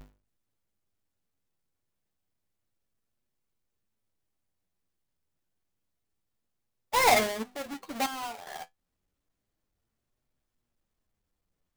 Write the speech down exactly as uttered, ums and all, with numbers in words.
É, o público da.